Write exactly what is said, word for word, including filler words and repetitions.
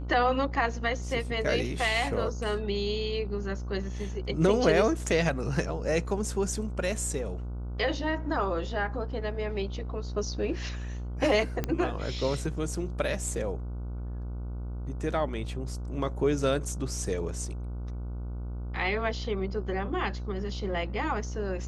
Então, no caso, vai ser ver no inferno os amigos, as coisas... Não é o inferno, é, é como se fosse um pré-céu. Eu já, não, eu já coloquei na minha mente como se fosse um inferno. Não, é como se fosse um pré-céu. Literalmente, um, uma coisa antes do céu, assim. Aí eu achei muito dramático, mas achei legal essa